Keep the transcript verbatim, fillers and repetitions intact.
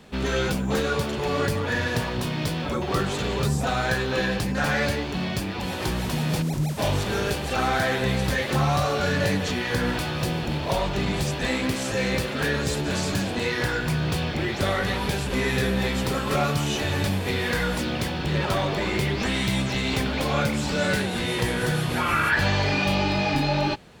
Goodwill toward men, the words of a silent night. False good tidings make holiday cheer. All these things say Christmas is near. Regarding misgivings, corruption, and fear, can all be redeemed once a year.